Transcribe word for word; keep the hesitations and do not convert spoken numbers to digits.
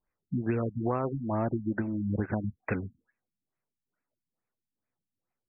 இது அதுவாக மாறிவிடும் மறுகணத்தில்.